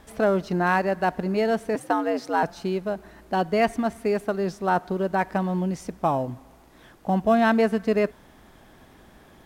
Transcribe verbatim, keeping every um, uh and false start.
extraordinária da primeira sessão legislativa da décima sexta legislatura da Câmara Municipal. Compõe a mesa diretora